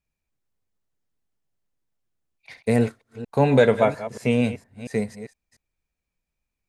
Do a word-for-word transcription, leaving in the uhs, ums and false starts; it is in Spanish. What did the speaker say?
El Cumberbatch, sí, sí, sí.